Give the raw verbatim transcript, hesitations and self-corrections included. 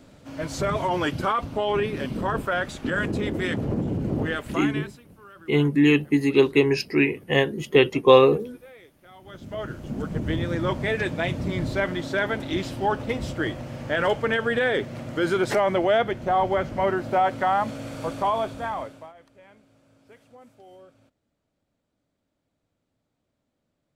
And sell only top quality and Carfax guaranteed vehicles. We have financing for everyone. Include physical chemistry and statistical. Today at Cal West Motors. We're conveniently located at nineteen seventy-seven East fourteenth Street and open every day. Visit us on the web at cal west motors dot com or call us now at five one zero, six one four